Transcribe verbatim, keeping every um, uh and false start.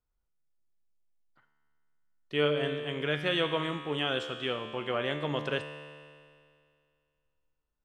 Tío, en, en Grecia yo comí un puñado de eso, tío, porque valían como tres